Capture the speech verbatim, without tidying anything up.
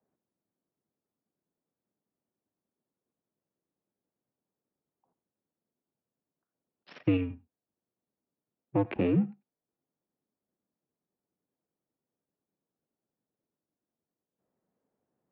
Sí. Okey.